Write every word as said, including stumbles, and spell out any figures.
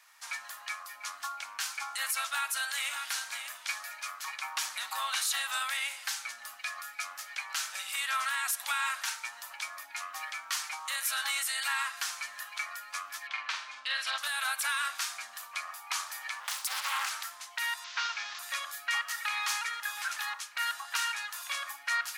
It's about to leave, and cold and shivery. He don't ask why. It's an easy life. It's a better time.